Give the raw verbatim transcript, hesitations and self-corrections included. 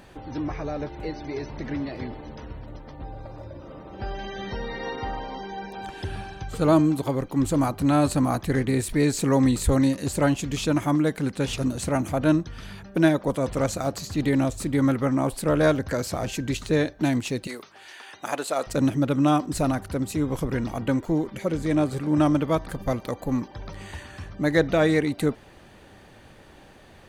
ዝመሓላለፍ ኤስ ቢ ኤስ ትግርኛ እዩ ሰላም ዝኸበርኩም ሰማዕትና ሰማዕቲ ሬድዮ ኤስ ቢ ኤስ ሎሚ ሶኒ عشرين وستة حمله ثلاثة عشر عشرين حدن بناء قطعة ساعات استديونا استديو ملبورن أستراليا لك ساعة شدشتة نايم شتيو أحد ساعات سنح مدبنا مسانا كتمسيو بخبرين عدمكو دحر زينا زلونا مدبات كفالتكم مجد داير إثيوبيا